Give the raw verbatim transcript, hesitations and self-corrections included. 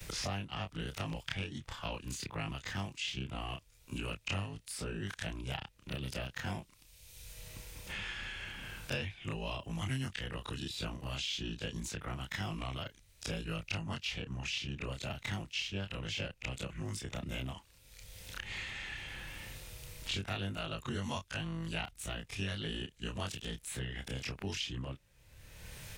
sign up หรือทั้งหมดให้อีเผา Instagram account ชีเนาะอยู่เจ้าซื้อกันยาเดี๋ยวเราจะ account เอ้หรือว่า我们那样给了估计像我是的 Instagram account เนาะเลยจะอยู่เจ้ามาเช็คมั่วชีหรือจะ account เชียเดี๋ยวเราจะเราจะรู้สิตันเดเนาะ其他人到了，佢有冇更加在天里有冇这个字的就不是么？